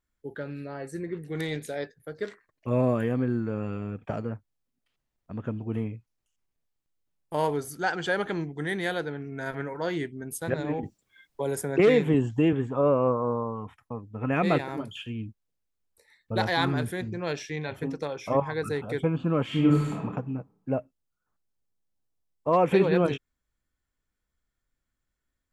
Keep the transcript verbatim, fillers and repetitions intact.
وكان عايزين نجيب جونين ساعتها، فاكر؟ اه ايام ال بتاع ده، اما كان بجونيه. اه بس لا، مش ايام كان بجونين، يلا ده من من قريب، من يا سنه اهو ابني ولا سنتين. ديفيز ديفيز اه اه اه افتكرت ده كان يا عم ايه يا عم؟ ألفين وعشرين ولا لا يا عم، ألفين واتنين ألفين واتنين ألفين ألفين ألفين وتلاتة وعشرين اه حاجه زي كده. ألفين واتنين وعشرين ما خدنا لا اه ايوه يا ابني. ألفين واتنين وعشرين